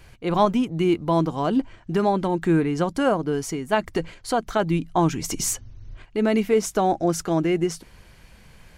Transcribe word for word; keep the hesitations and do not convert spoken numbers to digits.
et brandit des banderoles demandant que les auteurs de ces actes soient traduits en justice. Les manifestants ont scandé des